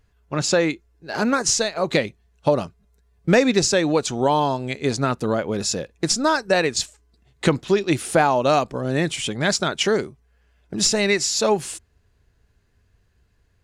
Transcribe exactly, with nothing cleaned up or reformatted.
When I say, I'm not saying, okay, hold on. Maybe to say what's wrong is not the right way to say it. It's not that it's completely fouled up or uninteresting. That's not true. I'm just saying it's so